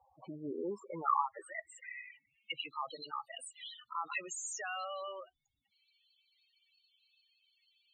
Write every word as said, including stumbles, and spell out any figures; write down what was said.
to use in the offices, if you called it an office. Um, I was so